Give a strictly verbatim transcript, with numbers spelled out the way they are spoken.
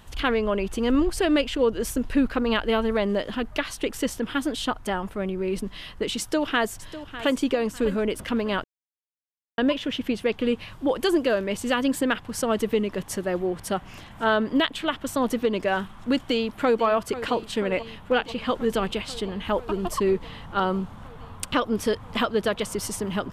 carrying on eating, and also make sure that there's some poo coming out the other end, that her gastric system hasn't shut down for any reason, that she still has, still has plenty going through her and it's coming out. And make sure she feeds regularly. What doesn't go amiss is adding some apple cider vinegar to their water. Um, natural apple cider vinegar with the probiotic the culture in it will actually help with the digestion and help them to um, help them to help the digestive system and help them